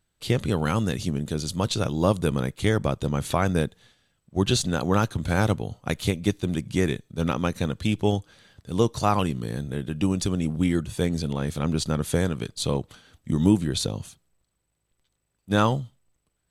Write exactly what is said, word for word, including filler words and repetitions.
can't be around that human, because as much as I love them and I care about them, I find that we're just not, we're not compatible. I can't get them to get it. They're not my kind of people. They're a little cloudy, man. They're, they're doing too many weird things in life, and I'm just not a fan of it. So you remove yourself. Now,